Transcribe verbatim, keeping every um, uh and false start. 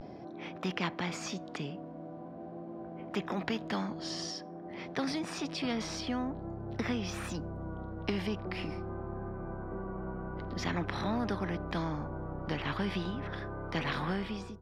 tes capacités, tes compétences dans une situation réussie et vécue. Nous allons prendre le temps de la revivre, de la revisiter.